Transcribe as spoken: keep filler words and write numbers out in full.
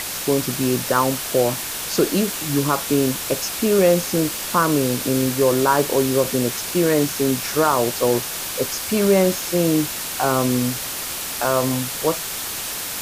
going to be a downpour. So if you have been experiencing famine in your life, or you have been experiencing drought, or experiencing um um what